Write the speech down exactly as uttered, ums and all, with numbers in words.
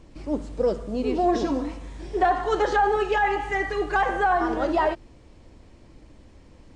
Шут просто не решил. Боже мой, да откуда же оно явится, это указание? Оно явится.